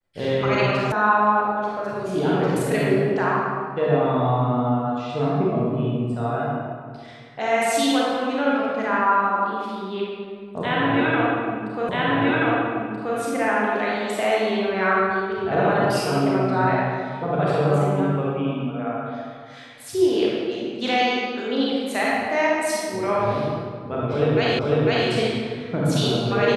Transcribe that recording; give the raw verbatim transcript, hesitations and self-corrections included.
Magari Eh, qualcosa, qualcosa sì, così, anche qualche se pregunta. c'era, ci sono anche i bambini, mi sa, eh. Eh, sì, qualcuno di loro porterà i figli. Ok. Avevano, con- avevano, considerano tra i sei e i nove anni, quindi bene o Eh, male ci sono anche mangiare abbastanza. Vabbè, se qualcosa vanno con in... bambini magari. Sì, direi mini pizzette, sicuro. Ok. Vabbè, quelle Magari, buone, quelle magari buone. c'è- sì, magari